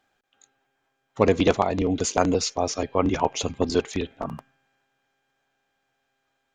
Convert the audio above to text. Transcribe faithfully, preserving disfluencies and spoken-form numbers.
Vor der Wiedervereinigung des Landes war Saigon die Hauptstadt von Südvietnam.